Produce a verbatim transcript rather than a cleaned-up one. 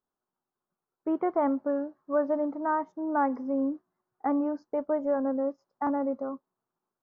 Peter Temple was an international magazine and newspaper journalist and editor.